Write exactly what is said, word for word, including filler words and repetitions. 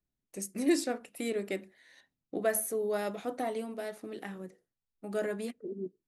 تس- نشرب كتير وكده وبس، وبحط عليهم بقى الفوم القهوة ده. وجربيها تقولي.